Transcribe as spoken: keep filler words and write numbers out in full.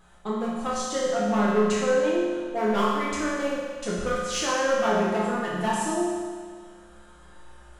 On the question of my returning or not returning to Perthshire by the government vessel,